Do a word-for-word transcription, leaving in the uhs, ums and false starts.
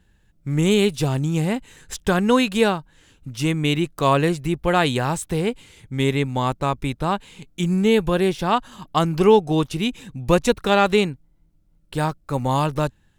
में एह् जानियै सटन्न होई गेआ जे मेरी कालज दी पढ़ाई आस्तै मेरे माता-पिता इन्ने ब'रें शा अंदरो-गोचरी बचत करा दे न। क्या कमाल दा...